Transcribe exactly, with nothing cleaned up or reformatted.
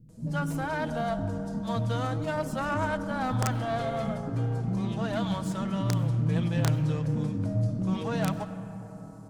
Tasala motonya sata mwana kumbo ya mosolo pembe andoku kumbo ya